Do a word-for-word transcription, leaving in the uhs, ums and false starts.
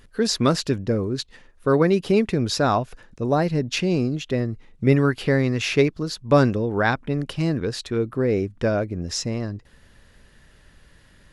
Chris must have dozed, for when he came to himself, the light had changed, and men were carrying a shapeless bundle wrapped in canvas to a grave dug in the sand.